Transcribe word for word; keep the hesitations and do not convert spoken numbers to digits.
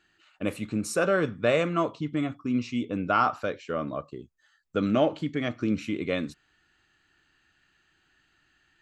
And if you consider them not keeping a clean sheet in that fixture unlucky, them not keeping a clean sheet against